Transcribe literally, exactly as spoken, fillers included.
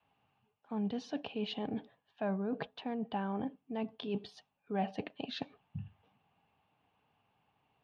On this occasion, Farouk turned down Naguib's resignation.